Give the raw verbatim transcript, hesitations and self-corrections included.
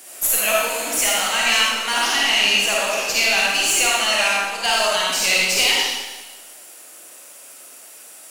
Z tym roku funkcjonowania marzenia jej założyciela, wizjonera udało nam się ciężko